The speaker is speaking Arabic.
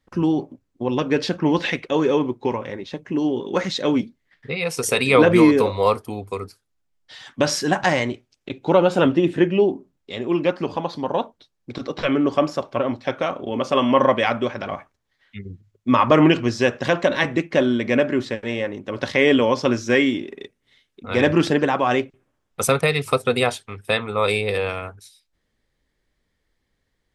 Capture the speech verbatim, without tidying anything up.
شكله والله بجد شكله مضحك قوي قوي بالكرة، يعني شكله وحش قوي. ليه يس سريع لا بي وبيقطم ار اتنين برضه. بس لا يعني الكرة مثلا بتيجي في رجله، يعني قول جات له خمس مرات بتتقطع منه خمسة بطريقة مضحكة، ومثلا مرة بيعدي واحد على واحد. مم. مع بايرن ميونخ بالذات، تخيل كان قاعد دكة لجنابري وسانيه، يعني انت متخيل هو وصل ازاي ايوه. جنابري وسانيه بيلعبوا عليه. بس انا متهيألي الفترة دي عشان فاهم اللي هو ايه،